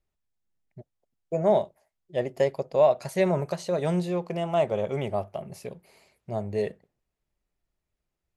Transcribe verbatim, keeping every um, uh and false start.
僕のやりたいことは、火星も昔はよんじゅうおく年前ぐらいは海があったんですよ。なんで、